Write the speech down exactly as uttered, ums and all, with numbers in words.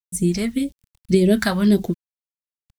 ziirebe reero akabona ku